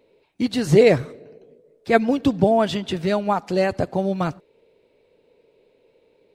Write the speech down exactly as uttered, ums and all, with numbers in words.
E dizer que é muito bom a gente ver um atleta como o Matheus